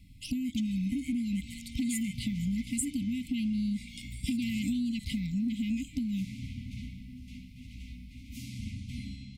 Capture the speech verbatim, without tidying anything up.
ก็กำลังรวบรวมพยานหลักฐานนะคะถ้าเกิดว่าใครมีพยานมีหลักฐานนะคะมัดตัว